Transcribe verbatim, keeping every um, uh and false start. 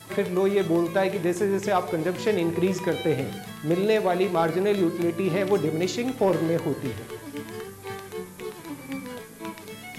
फिर लो ये बोलता है कि जैसे जैसे आप कंजप्शन इंक्रीज करते हैं मिलने वाली मार्जिनल यूटिलिटी है वो डिमिनिशिंग फॉर्म में होती है।